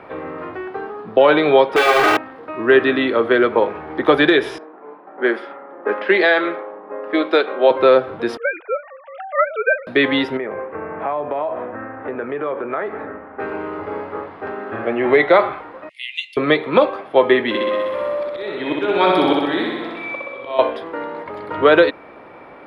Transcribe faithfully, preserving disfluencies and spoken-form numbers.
boiling water readily available, because it is, with the three M filtered water dispenser. Baby's meal. How about in the middle of the night, when you wake up, you need to make milk for baby. You wouldn't want to worry about whether it